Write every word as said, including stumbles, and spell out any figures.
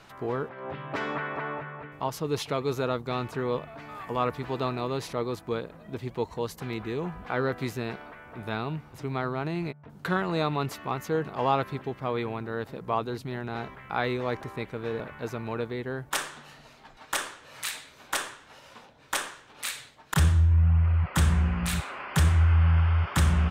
sport. Also the struggles that I've gone through, a lot of people don't know those struggles, but the people close to me do. I represent them through my running. Currently I'm unsponsored. A lot of people probably wonder if it bothers me or not. I like to think of it as a motivator.